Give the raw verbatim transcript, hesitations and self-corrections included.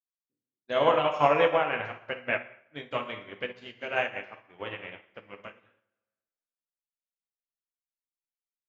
แล้วแล้วเขาเรียกว่าอะไรนะครับเป็นแบบหนึ่งต่อหนึ่งหรือเป็นทีมก็ได้ไหมครับหรือว่ายังไงครับจำนวนมัน